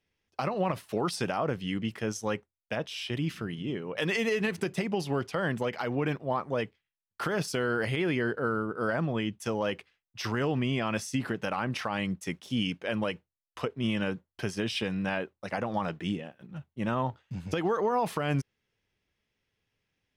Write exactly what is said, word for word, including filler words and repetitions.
I don't want to force it out of you because like that's shitty for you. And, it, and if the tables were turned, like I wouldn't want like Chris or Haley or, or or Emily to like drill me on a secret that I'm trying to keep and like put me in a position that like I don't want to be in, you know? Mm-hmm. It's like we're we're all friends.